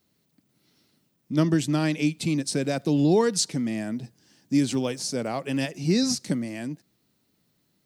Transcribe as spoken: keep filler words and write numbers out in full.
Numbers nine eighteen, it said, at the Lord's command, the Israelites set out, and at his command,